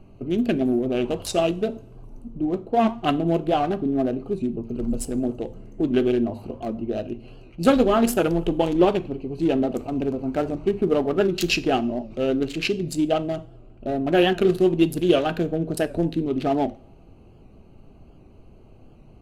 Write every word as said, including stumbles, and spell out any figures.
Ovviamente andiamo a guardare top side, due qua, hanno Morgana, quindi magari così potrebbe essere molto utile per il nostro A D carry. Di solito con Alistar è molto buono il Locket perché così andate, andrete a tankare sempre di più, però guardate il C C che hanno, eh, il C C di Zidan, eh, magari anche lo Stove di Ezreal, anche comunque se è continuo, diciamo,